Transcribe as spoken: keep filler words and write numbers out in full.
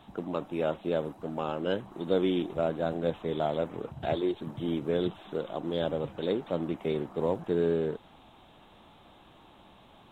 மத்திய ஆசியாவுக்குமான உதவி ராஜாங்க செயலாளர் ஆலிஸ் ஜி வெல்ஸ் அம்மையார் அவர்களை சந்திக்க இருக்கிறோம். திரு